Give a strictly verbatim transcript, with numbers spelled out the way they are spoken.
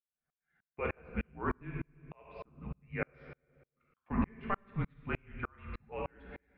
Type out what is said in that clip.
but has been worthy of some W T F. Forget trying to explain your journey to others